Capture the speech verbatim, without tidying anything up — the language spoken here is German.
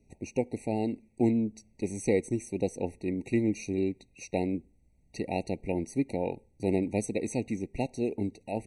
Stock gefahren und das ist ja jetzt nicht so, dass auf dem Klingelschild stand Theater Plauen-Zwickau, sondern, weißt du, da ist halt diese Platte und auf